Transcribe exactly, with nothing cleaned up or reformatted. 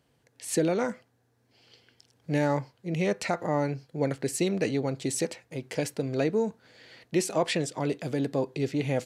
cellular. Now in here, tap on one of the SIM that you want to set a custom label. This option is only available if you have